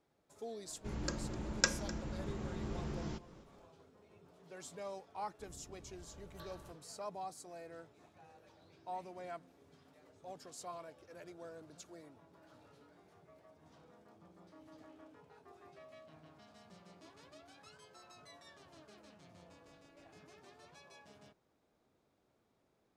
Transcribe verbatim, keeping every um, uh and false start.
Fully sweeping, so you can set them anywhere you want them. There's no octave switches. You can go from sub-oscillator all the way up ultrasonic and anywhere in between.